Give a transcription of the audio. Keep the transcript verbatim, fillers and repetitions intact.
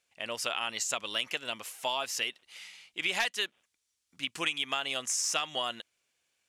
and also Anya Sabalenka, the number five seed. If you had to be putting your money on someone